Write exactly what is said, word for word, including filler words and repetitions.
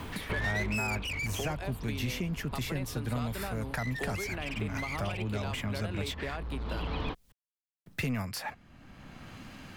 na zakup dziesięć tysięcy dronów kamikadze. To udało się zebrać pieniądze.